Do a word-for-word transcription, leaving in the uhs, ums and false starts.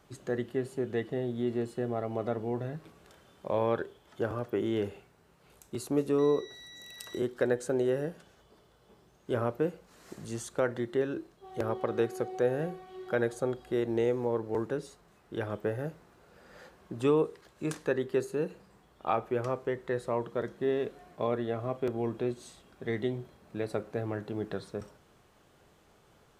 इस तरीके से देखें, ये जैसे हमारा मदरबोर्ड है और यहाँ पे ये इसमें जो एक कनेक्शन ये है यहाँ पे, जिसका डिटेल यहाँ पर देख सकते हैं। कनेक्शन के नेम और वोल्टेज यहाँ पे है, जो इस तरीके से आप यहाँ पे टेस्ट आउट करके और यहाँ पे वोल्टेज रीडिंग ले सकते हैं मल्टीमीटर से।